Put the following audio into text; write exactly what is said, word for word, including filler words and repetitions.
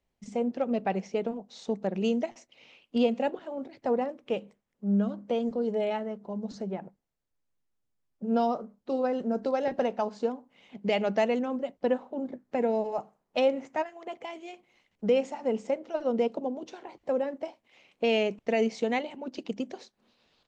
centro me parecieron súper lindas y entramos en un restaurante que no tengo idea de cómo se llama. No tuve, no tuve la precaución de anotar el nombre, pero, es un, pero él estaba en una calle de esas del centro donde hay como muchos restaurantes eh, tradicionales muy chiquititos